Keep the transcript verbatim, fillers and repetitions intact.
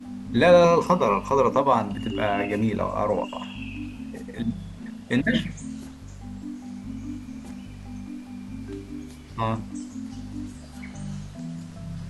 لا لا لا، الخضرة الخضرة طبعا بتبقى جميلة أروع. النشف. اه.